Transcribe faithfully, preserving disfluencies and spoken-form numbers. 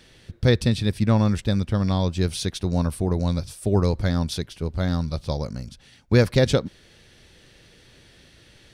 Pay attention if you don't understand the terminology of six to one or four to one. That's four to a pound, six to a pound. That's all that means. We have ketchup.